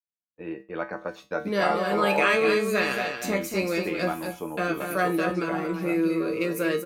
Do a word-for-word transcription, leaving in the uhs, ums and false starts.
e, e la capacità di No, and calcolo like I oggi was uh, i, i texting with sistemi, ma non sono a, più a la friend of mine necessità. who is a